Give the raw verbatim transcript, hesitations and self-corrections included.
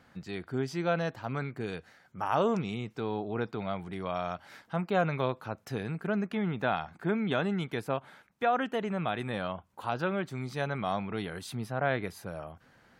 이제 그 시간에 담은 그 마음이 또 오랫동안 우리와 함께하는 것 같은 그런 느낌입니다. 금연희님께서 뼈를 때리는 말이네요. 과정을 중시하는 마음으로 열심히 살아야겠어요.